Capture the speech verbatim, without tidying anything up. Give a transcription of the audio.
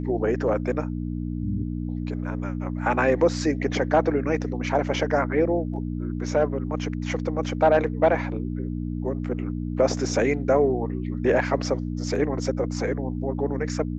وبقيت وقتنا. يمكن انا انا بص يمكن شجعت اليونايتد ومش عارف اشجع غيره بسبب الماتش. شفت الماتش بتاع الاهلي امبارح، الجون في البلاس تسعين ده ودقيقه خمسة وتسعين ولا ستة وتسعين والجون ونكسب.